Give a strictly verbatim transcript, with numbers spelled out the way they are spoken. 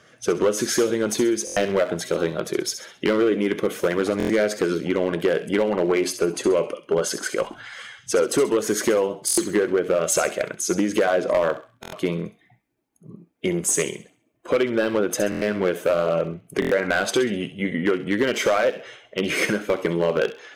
So ballistic skill hitting on twos and weapon skill hitting on twos. You don't really need to put flamers on these guys because you don't want to get you don't want to waste the two up ballistic skill. So two up ballistic skill, super good with uh, side cannons. So these guys are fucking insane. Putting them with a ten man with um, the Grandmaster, you, you you're, you're gonna try it and you're gonna fucking love it.